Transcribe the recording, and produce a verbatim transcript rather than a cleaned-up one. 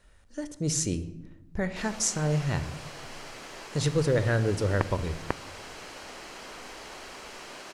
Let me see. Perhaps I have. And she put her hand into her pocket.